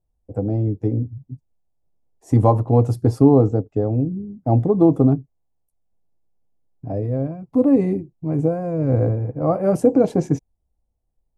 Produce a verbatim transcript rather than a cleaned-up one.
também tem, se envolve com outras pessoas, né? Porque é um, é um produto, né? Aí é por aí. Mas é. Eu, eu sempre achei esse